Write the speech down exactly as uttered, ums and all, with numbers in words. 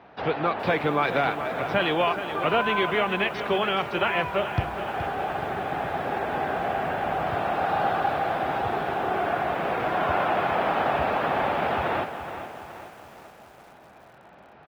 But not taken like that. I tell you what, I don't think he'll be on the next corner after that effort.